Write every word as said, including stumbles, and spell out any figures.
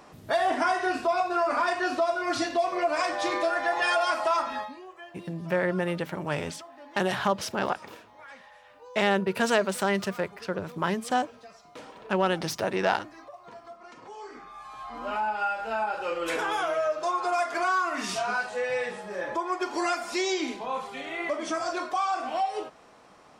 In very many different ways, and it helps my life. And because I have a scientific sort of mindset, I wanted to study that.